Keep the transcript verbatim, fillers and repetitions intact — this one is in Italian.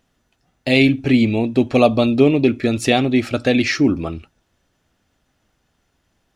È il primo dopo l'abbandono del più anziano dei fratelli Shulman.